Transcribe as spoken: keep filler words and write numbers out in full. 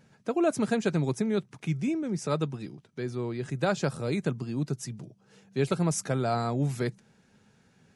תראו לעצמכם שאתם רוצים להיות פקידים במשרד הבריאות, באיזו יחידה שאחראית על בריאות הציבור, ויש לכם השכלה ובית.